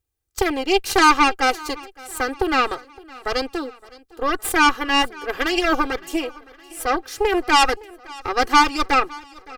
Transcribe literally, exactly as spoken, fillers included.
च निरीक्षाः काश्चित् सन्तु नाम, परन्तु प्रोत्साहनाग्रहणयोः मध्ये सौक्ष्म्यं तावत् अवधार्यताम्।